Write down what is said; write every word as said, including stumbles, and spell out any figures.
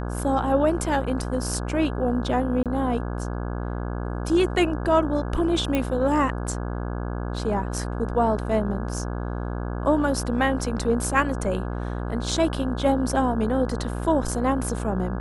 So I went out into the street one January night. "Do you think God will punish me for that?" she asked with wild vehemence, almost amounting to insanity, and shaking Jem's arm in order to force an answer from him.